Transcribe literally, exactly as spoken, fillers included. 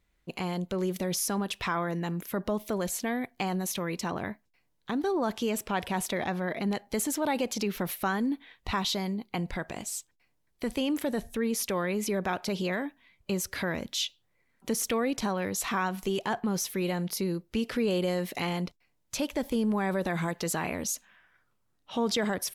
and believe there's so much power in them for both the listener and the storyteller. I'm the luckiest podcaster ever in that this is what I get to do for fun, passion, and purpose. The theme for the three stories you're about to hear is courage. The storytellers have the utmost freedom to be creative and take the theme wherever their heart desires. Hold your heart's